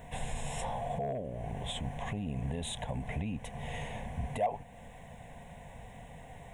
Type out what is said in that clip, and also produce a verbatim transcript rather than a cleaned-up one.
whole, supreme, this complete doubt